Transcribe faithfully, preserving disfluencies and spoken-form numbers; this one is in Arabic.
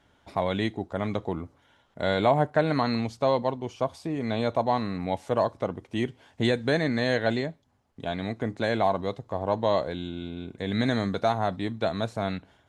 حواليك والكلام ده كله. آه، لو هتكلم عن المستوى برضو الشخصي، ان هي طبعا موفرة اكتر بكتير. هي تبان ان هي غالية، يعني ممكن تلاقي العربيات الكهرباء ال- المينيمم بتاعها بيبدأ مثلا